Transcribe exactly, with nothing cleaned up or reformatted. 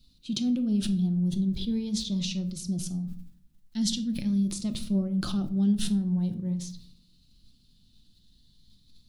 She turned away from him with an imperious gesture of dismissal. Esterbrook Elliott stepped forward and caught one firm white wrist.